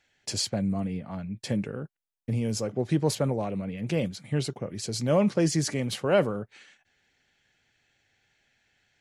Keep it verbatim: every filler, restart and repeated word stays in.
to spend money on Tinder. And he was like, well, people spend a lot of money on games. And here's the quote. He says, no one plays these games forever.